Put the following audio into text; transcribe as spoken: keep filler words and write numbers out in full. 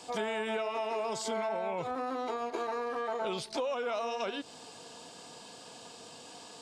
Ti jasno stoja